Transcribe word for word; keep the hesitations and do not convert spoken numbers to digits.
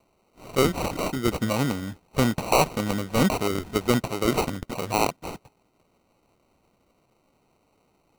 First, she was moaning, then coughing, and eventually the ventilation cut out.